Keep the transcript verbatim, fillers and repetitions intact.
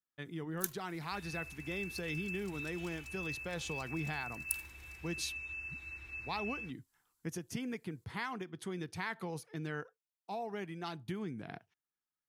You know, we heard Johnny Hodges after the game say he knew when they went Philly special, like we had them, which why wouldn't you? It's a team that can pound it between the tackles, and they're already not doing that.